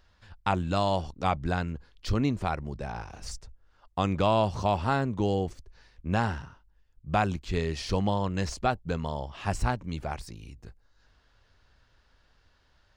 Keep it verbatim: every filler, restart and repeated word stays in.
الله قبلا چنین فرموده است. آنگاه خواهند گفت نه، بلکه شما نسبت به ما حسد می‌ورزید.